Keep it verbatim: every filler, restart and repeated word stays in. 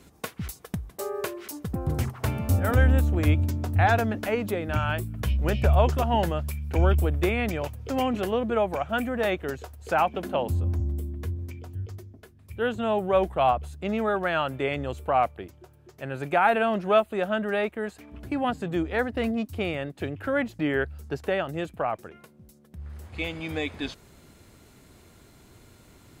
Earlier this week, Adam and A J and I went to Oklahoma to work with Daniel, who owns a little bit over one hundred acres south of Tulsa. There's no row crops anywhere around Daniel's property. And as a guy that owns roughly one hundred acres, he wants to do everything he can to encourage deer to stay on his property. Can you make this